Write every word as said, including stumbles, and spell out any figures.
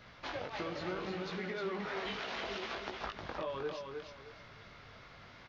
Those mountains as we go. Oh, this. Oh, this.